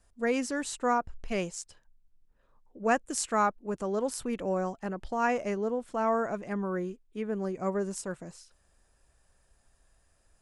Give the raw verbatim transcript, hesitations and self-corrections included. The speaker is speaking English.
Razor strop paste. Wet the strop with a little sweet oil and apply a little flour of emery evenly over the surface.